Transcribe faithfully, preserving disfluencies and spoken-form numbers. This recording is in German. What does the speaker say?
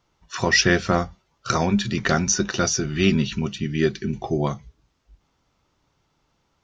Frau Schäfer, raunte die ganze Klasse wenig motiviert im Chor.